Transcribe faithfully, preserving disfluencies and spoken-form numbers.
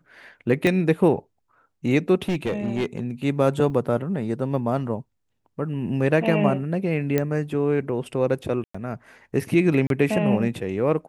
लेकिन देखो, ये तो ठीक है, ये हम्म। इनकी बात जो आप बता रहे हो ना, ये तो मैं मान रहा हूँ। बट मेरा क्या हम्म। मानना है ना कि इंडिया में जो ये रोस्ट वगैरह चल रहा है ना, इसकी एक लिमिटेशन हम्म। होनी चाहिए। और